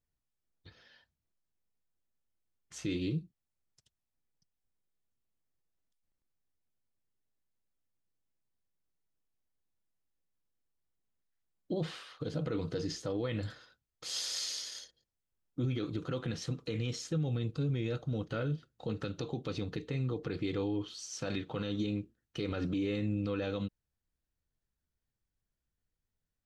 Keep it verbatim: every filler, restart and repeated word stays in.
Sí, uf, esa pregunta sí está buena. Uy, yo, yo creo que en este, en este momento de mi vida como tal, con tanta ocupación que tengo, prefiero salir con alguien que más bien no le haga